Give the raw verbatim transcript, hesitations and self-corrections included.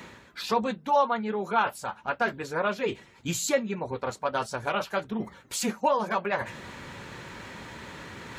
Чтобы дома не ругаться, а так без гаражей. И семьи могут распадаться, гараж как друг. Психолога, бля.